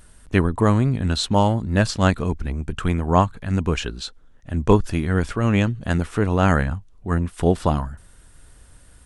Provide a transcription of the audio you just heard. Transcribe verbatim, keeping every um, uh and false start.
They were growing in a small nest-like opening between the rock and the bushes, and both the erythronium and the fritillaria were in full flower.